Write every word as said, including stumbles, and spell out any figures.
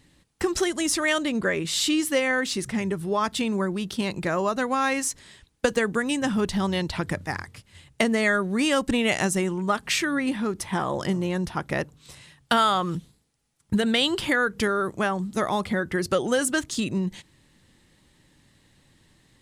completely surrounding Grace. She's there. She's kind of watching where we can't go otherwise, but they're bringing the Hotel Nantucket back, and they're reopening it as a luxury hotel in Nantucket. Um, the main character, well, they're all characters, but Elizabeth Keaton